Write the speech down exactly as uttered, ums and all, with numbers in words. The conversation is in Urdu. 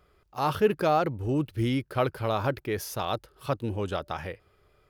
آخر کار بھوت بھی کھڑکھڑاہٹ کے ساتھ ختم ہو جاتا ہے۔